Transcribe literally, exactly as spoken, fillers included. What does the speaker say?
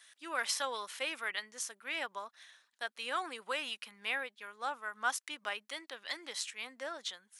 You are so ill-favored and disagreeable that the only way you can merit your lover must be by dint of industry and diligence.